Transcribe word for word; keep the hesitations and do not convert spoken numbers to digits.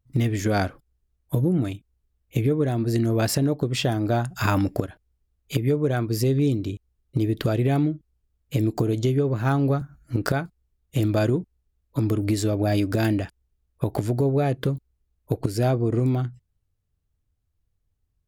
n'ebijwaro. Obumwe ebyoburambuzi noobaasa n'okubishanga aha mukura. Ebyoburambuzi ebindi nibitwariramu emikoro gy'ebyobuhangwa nka embaru omu burugizibwa bwa Uganda, okuvuga obwato, okuzaaba oruruma,